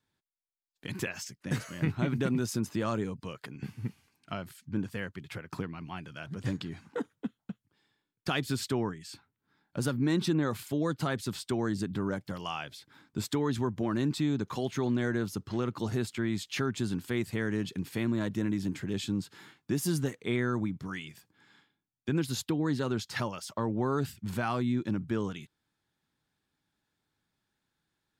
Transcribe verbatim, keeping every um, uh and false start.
Fantastic. Thanks, man. I haven't done this since the audiobook, and I've been to therapy to try to clear my mind of that, but thank you. Types of stories. As I've mentioned, there are four types of stories that direct our lives. The stories we're born into, the cultural narratives, the political histories, churches and faith heritage, and family identities and traditions. This is the air we breathe. Then there's the stories others tell us, our worth, value, and ability.